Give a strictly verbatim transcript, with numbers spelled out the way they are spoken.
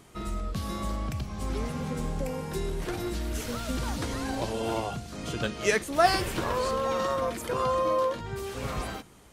Oh, should have done E X legs. Oh, let's go.